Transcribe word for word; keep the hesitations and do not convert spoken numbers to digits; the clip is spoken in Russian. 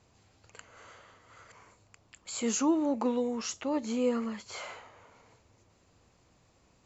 сижу в углу что делать